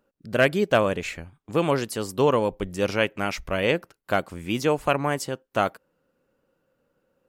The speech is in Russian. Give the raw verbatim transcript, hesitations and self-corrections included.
Дорогие товарищи, вы можете здорово поддержать наш проект как в видеоформате, так